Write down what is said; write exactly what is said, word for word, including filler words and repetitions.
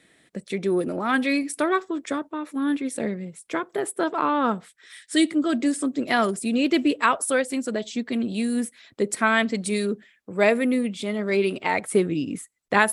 that you're doing the laundry, start off with drop off laundry service. Drop that stuff off so you can go do something else. You need to be outsourcing so that you can use the time to do revenue generating activities. That's